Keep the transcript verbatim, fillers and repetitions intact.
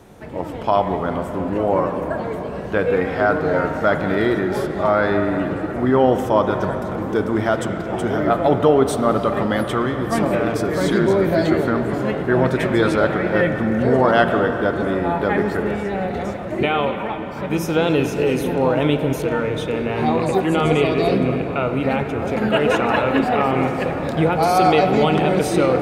of Pablo and of the war that they had there back in the eighties, I we all thought that the, that we had to, to have, although it's not a documentary, it's a, it's a series of feature film, we wanted to be as accurate, more accurate that we that we could. Now, this event is, is for Emmy consideration, and if you're nominated in uh, lead actor, which you have a great shot of, um, you have to submit one episode